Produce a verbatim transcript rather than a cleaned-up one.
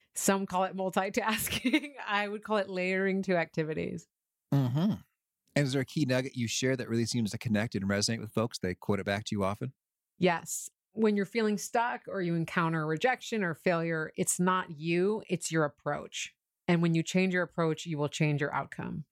Some call it multitasking. I would call it layering two activities. Mm-hmm. And is there a key nugget you share that really seems to connect and resonate with folks? They quote it back to you often? Yes. When you're feeling stuck or you encounter rejection or failure, it's not you, it's your approach. And when you change your approach, you will change your outcome.